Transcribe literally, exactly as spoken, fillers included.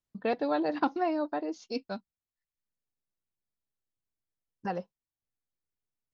Creo que igual era medio parecido. Dale.